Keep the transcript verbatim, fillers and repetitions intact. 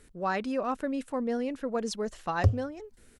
Why do you offer me four million for what is worth five million?